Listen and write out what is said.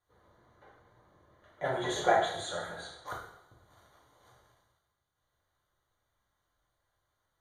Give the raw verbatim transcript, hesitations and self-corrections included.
And we just scratched the surface.